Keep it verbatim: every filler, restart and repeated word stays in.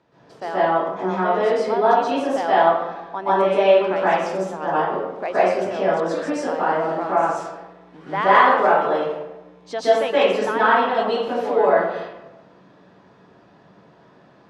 felt, and how those who loved Jesus felt on the day when Christ was died, Christ was killed, was crucified on the cross. That abruptly, just think, just not even a week before,